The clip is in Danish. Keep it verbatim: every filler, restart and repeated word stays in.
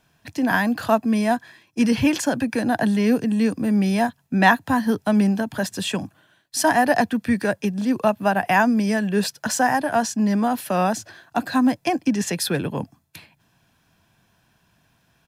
din egen krop mere. I det hele taget begynder at leve et liv med mere mærkbarhed og mindre præstation. Så er det, at du bygger et liv op, hvor der er mere lyst, og så er det også nemmere for os at komme ind i det seksuelle rum.